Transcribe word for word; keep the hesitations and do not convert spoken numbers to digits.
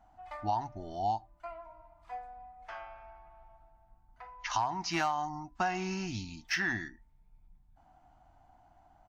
王勃。长江悲已滞，